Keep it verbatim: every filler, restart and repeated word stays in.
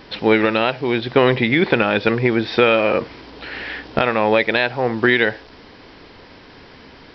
believe it or not, who was going to euthanize him. He was, uh, I don't know, like an at-home breeder.